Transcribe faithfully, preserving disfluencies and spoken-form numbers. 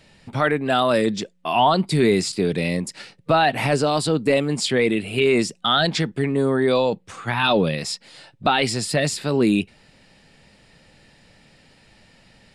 imparted knowledge onto his students, but has also demonstrated his entrepreneurial prowess by successfully